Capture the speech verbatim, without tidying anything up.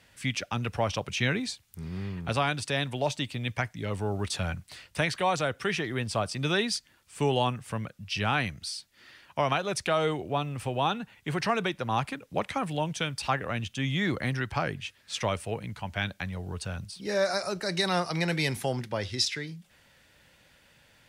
future underpriced opportunities. Mm. As I understand, velocity can impact the overall return. Thanks, guys. I appreciate your insights into these. Full on from James. All right, mate, let's go one for one. If we're trying to beat the market, what kind of long-term target range do you, Andrew Page, strive for in compound annual returns? Yeah, again, I'm going to be informed by history.